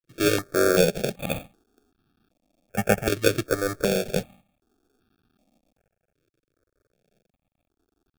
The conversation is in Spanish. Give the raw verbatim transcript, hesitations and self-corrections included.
Básicamente